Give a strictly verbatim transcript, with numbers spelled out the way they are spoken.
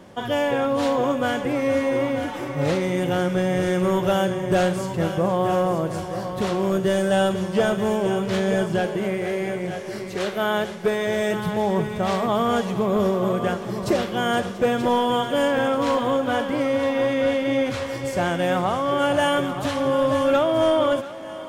اومدی ای غم مقدس که باز تو دلم جوون زدی. چقدر بهت محتاج بودم، چقدر به موقع اومدی. سر حالم تو روز